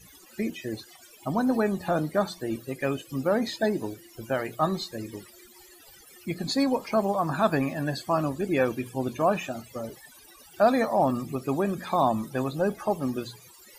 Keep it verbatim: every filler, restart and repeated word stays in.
features, and when the wind turned gusty, it goes from very stable to very unstable. You can see what trouble I'm having in this final video before the dry shaft broke. Earlier on, with the wind calm, there was no problem with